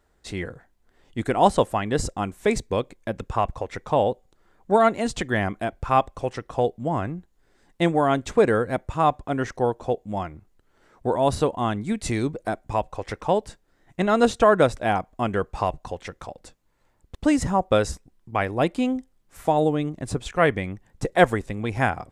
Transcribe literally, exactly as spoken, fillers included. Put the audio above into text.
here. You can also find us on Facebook at The Pop Culture Cult. We're on Instagram at Pop Culture Cult one, and we're on Twitter at Pop underscore Cult one. We're also on YouTube at Pop Culture Cult, and on the Stardust app under Pop Culture Cult. Please help us by liking, following, and subscribing to everything we have.